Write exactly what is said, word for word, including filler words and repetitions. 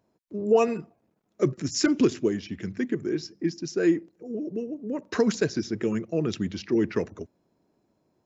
one of the simplest ways you can think of this is to say, what processes are going on as we destroy tropical?